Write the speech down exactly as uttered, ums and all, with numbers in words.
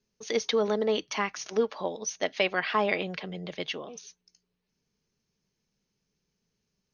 is to eliminate tax loopholes that favor higher income individuals.